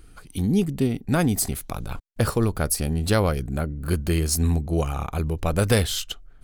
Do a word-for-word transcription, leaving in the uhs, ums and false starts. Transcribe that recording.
i nigdy na nic nie wpada. Echolokacja nie działa jednak, gdy jest mgła albo pada deszcz.